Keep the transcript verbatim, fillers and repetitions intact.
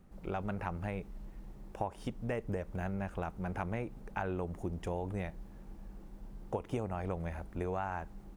แล้วมันทำให้พอคิดได้แบบนั้นนะครับมันทำให้อารมณ์คุณโจ๊กเนี่ยกดเกลี้ยวน้อยลงไหมครับหรือว่า